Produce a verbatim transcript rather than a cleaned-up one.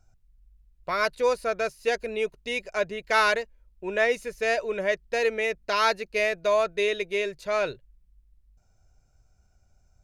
पाँचो सदस्यक नियुक्तिक अधिकार उन्नैस सय उनहत्तरिमे ताजकेँ दऽ देल गेल छल।